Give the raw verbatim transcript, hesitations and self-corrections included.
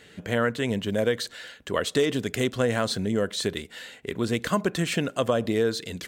Parenting and Genetics, to our stage at the Kaye Playhouse in New York City. It was a competition of ideas in